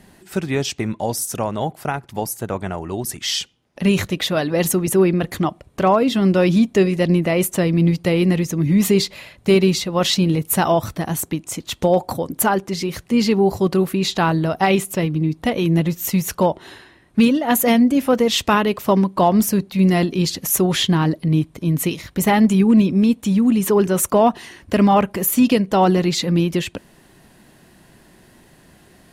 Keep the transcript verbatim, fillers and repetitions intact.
Frühst beim Ostra nachgefragt, was denn da genau los ist. Richtig, Joel, wer sowieso immer knapp dran ist und euch heute wieder nicht ein, zwei Minuten eher in unserem Haus ist, der ist wahrscheinlich zu achten ein bisschen zu spät gekommen. Sollte sich diese Woche darauf einstellen, ein, zwei Minuten eher ins Haus gehen. Weil das Ende der Sperrung vom Gamsö-Tunnel ist so schnell nicht in sich. Bis Ende Juni, Mitte Juli soll das gehen. Der Marc Siegenthaler ist ein Mediensprecher.